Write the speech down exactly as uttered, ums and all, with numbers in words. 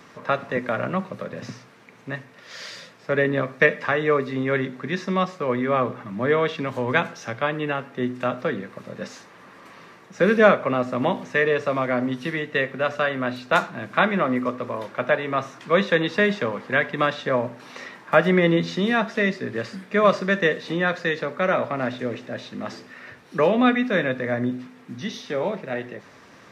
経ってからのことですね。それによって太陽神よりクリスマスを祝う催しの方が盛んになっていったということです。それではこの朝も聖霊様が導いてくださいました神の御言葉を語ります。ご一緒に聖書を開きましょう。はじめに新約聖書です。今日はすべて新約聖書からお話をいたします。ローマ人への手紙じゅっ章を開いて